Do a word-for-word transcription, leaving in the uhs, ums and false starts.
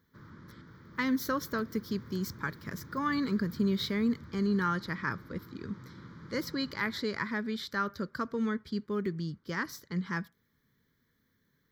I am so stoked to keep these podcasts going and continue sharing any knowledge I have with you. This week, actually, I have reached out to a couple more people to be guests and have